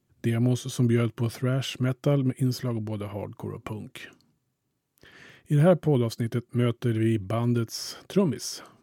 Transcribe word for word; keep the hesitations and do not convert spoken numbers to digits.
Demos som bjöd på thrash metal med inslag av både hardcore och punk. I det här poddavsnittet möter vi bandets trummis